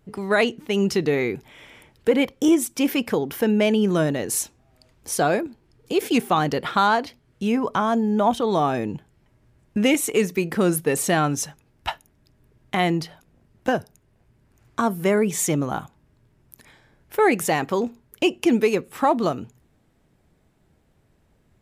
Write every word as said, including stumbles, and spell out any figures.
Great thing to do. But it is difficult for many learners. So, if you find it hard, you are not alone. This is because the sounds p and b are very similar. For example, it can be a problem